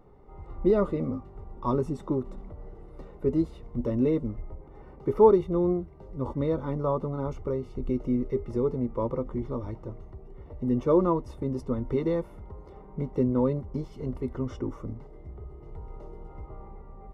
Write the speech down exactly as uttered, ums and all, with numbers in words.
Wie auch immer, alles ist gut. Für dich und dein Leben. Bevor ich nun noch mehr Einladungen ausspreche, geht die Episode mit Barbara Küchler weiter. In den Shownotes findest du ein P D F mit den neuen Ich-Entwicklungsstufen.